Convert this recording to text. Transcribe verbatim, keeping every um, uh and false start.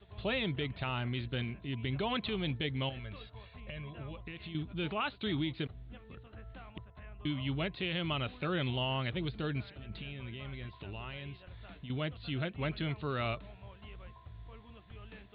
playing big time. He's been he's been going to him in big moments. And if you the last three weeks, you, you went to him on a third and long. I think it was third and seventeen in the game against the Lions. You went you went to him for a